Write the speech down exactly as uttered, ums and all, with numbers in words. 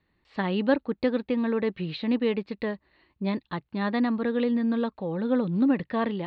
Cyber കുറ്റകൃത്യങ്ങളുടെ ഭീഷണി പേടിച്ചിട്ട് ഞാൻ അജ്ഞാത നമ്പറുകളിൽ നിന്നുള്ള കോളുകളൊന്നും എടുക്കാറില്ല.